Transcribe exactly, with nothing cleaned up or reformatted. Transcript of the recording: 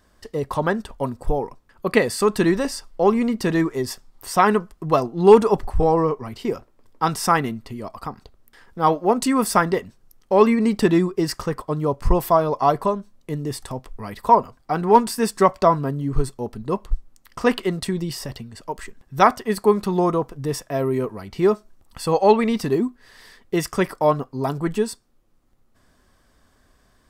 a comment on Quora. Okay, so to do this, all you need to do is sign up, well, load up Quora right here and sign in to your account. Now, once you have signed in, all you need to do is click on your profile icon in this top right corner. And once this drop-down menu has opened up, click into the settings option. That is going to load up this area right here. So all we need to do is click on languages.